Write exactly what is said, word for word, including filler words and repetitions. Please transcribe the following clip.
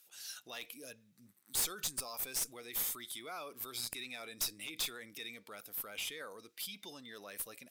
like a surgeon's office where they freak you out versus getting out into nature and getting a breath of fresh air, or the people in your life, like an